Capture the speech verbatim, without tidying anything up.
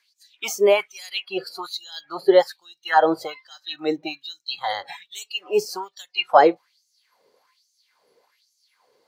इस नए त्यारे की खुसूसियात दूसरे कोई त्यारों से काफी मिलती जुलती हैं, लेकिन इस सू थर्टी फाइव